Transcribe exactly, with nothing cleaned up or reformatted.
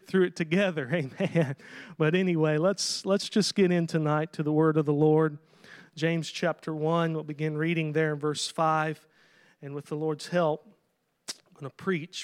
through it together, amen. But anyway, let's let's just get in tonight to the word of the Lord. James chapter one, we'll begin reading there in verse five. And with the Lord's help, I'm going to preach